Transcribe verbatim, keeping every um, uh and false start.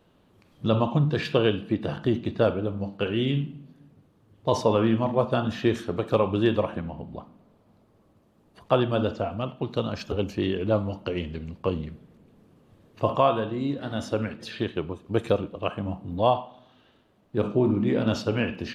لما كنت أشتغل في تحقيق كتاب الموقعين اتصل بي مرة الشيخ بكر أبو زيد رحمه الله، فقال لي ماذا تعمل؟ قلت أنا أشتغل في إعلام موقعين لابن القيم. فقال لي أنا سمعت الشيخ بكر رحمه الله يقول لي أنا سمعت